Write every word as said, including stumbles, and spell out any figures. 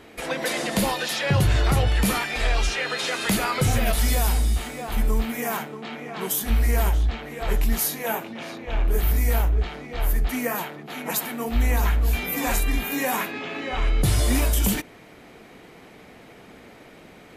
Living in your father's shell, I hope you're rotting hell, sharing Jeffrey Dahmer's cell. Κοινωνία, νοσηλεία, εκκλησία, παιδεία, θητεία, αστυνομία, διαστηδία.